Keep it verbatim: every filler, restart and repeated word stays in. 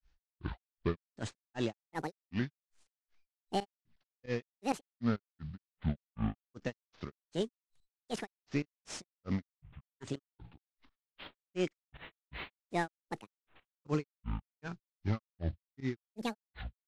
Άλλη πολύ. Ε, δεν είναι ούτε και και σχολή. Για πολύ. Για